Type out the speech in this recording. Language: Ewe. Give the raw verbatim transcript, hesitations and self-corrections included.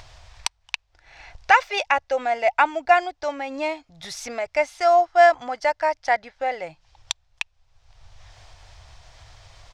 Tafi atome le amuganu tome nye du si me kesewo ƒe modzaka tsaɖiƒe le.